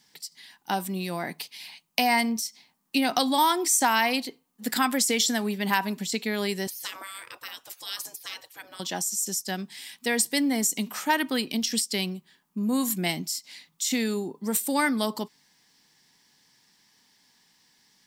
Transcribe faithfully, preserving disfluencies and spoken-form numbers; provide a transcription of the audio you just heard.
of New York. And, you know, alongside the conversation that we've been having, particularly this summer, about the flaws inside the criminal justice system, there's been this incredibly interesting movement to reform local